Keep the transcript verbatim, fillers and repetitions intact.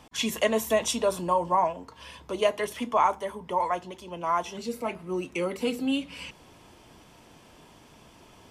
She's innocent. She does no wrong. But yet there's people out there who don't like Nicki Minaj. And it just, like, really irritates me.